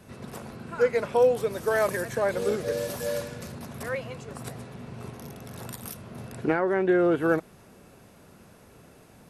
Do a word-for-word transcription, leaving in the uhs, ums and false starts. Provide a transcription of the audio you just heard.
digging holes in the ground here trying to move it. Very interesting. So now what we're going to do is we're going to